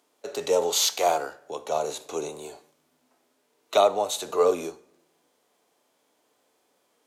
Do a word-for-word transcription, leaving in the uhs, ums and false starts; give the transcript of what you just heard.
Let the devil scatter what God has put in you. God wants to grow you.